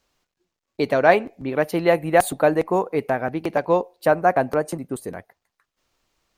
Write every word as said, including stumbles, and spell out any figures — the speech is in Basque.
Eta orain, migratzaileak dira sukaldeko eta garbiketako txandak antolatzen dituztenak.